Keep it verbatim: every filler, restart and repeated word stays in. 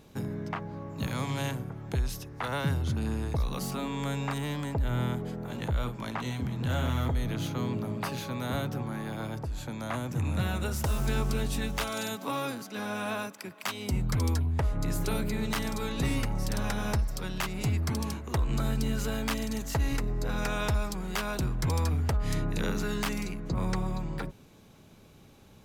Не умею без тебя жить. Голосом мани меня, но не обмани меня. В мире шумном тишина, ты моя тишина, ты моя. Надо слов, я прочитаю твой взгляд, как книгу, и строки в небо летят по лику. Луна не заменит тебя, моя любовь. Я залип